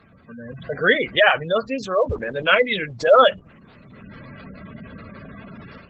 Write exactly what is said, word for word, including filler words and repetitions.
Agreed. Yeah, I mean, those days are over, man. The nineties are done.